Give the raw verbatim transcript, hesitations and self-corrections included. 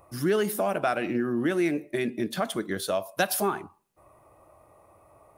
really thought about it and you're really in, in, in touch with yourself, that's fine.